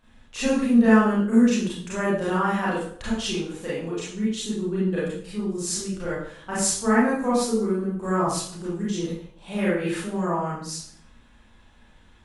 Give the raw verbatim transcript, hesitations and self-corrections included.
choking down an urgent dread that I had of touching the thing which reached through the window to kill the sleeper. I sprang across the room and grasped the rigid, hairy forearms.